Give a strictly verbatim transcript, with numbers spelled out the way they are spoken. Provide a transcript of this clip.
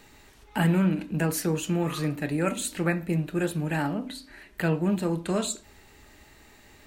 En un dels seus murs interiors trobem pintures murals que alguns autors